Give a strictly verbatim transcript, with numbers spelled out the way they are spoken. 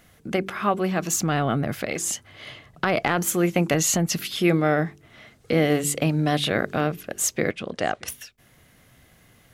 they probably have a smile on their face. I absolutely think that a sense of humor is a measure of spiritual depth.